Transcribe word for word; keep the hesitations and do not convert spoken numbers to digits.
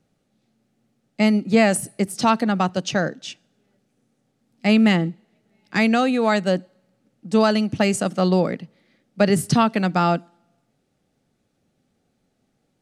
And yes, it's talking about the church. Amen. I know you are the dwelling place of the Lord, but it's talking about